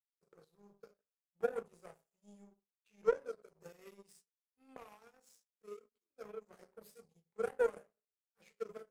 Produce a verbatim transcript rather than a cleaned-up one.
resulta, bom desafio, tirou nota dez, mas ele não vai conseguir por agora. Acho que ele vai